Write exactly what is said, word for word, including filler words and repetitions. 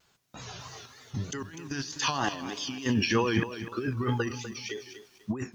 During this time he enjoyed a good relationship with